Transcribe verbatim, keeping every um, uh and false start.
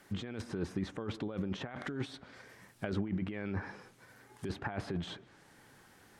Genesis, these first eleven chapters, as we begin this passage